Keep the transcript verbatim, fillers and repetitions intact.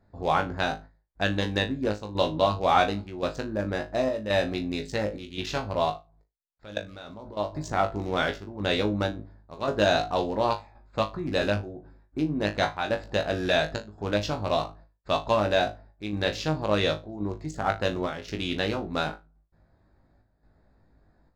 عنها أن النبي صلى الله عليه وسلم آلى من نسائه شهرا، فلما مضى تسعة وعشرون يوما غدا أو راح، فقيل له: إنك حلفت ألا تدخل شهرا، فقال: إن الشهر يكون تسعة وعشرين يوما.